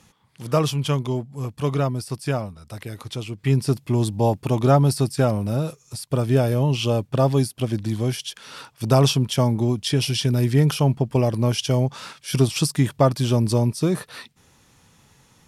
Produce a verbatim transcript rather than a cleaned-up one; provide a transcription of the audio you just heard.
w dalszym ciągu programy socjalne, takie jak chociażby pięćset plus, bo programy socjalne sprawiają, że Prawo i Sprawiedliwość w dalszym ciągu cieszy się największą popularnością wśród wszystkich partii rządzących